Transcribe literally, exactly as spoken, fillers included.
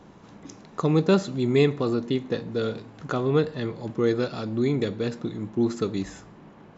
commuters remain positive that the government and operators are doing their best to improve service